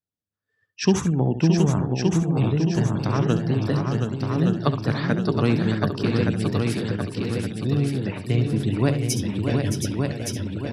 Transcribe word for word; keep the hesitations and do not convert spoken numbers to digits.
شوف الموضوع شوف اللي انت متعرض ليه اكتر حد قريب منك كده في محتاجه دلوقتي دلوقتي دلوقتي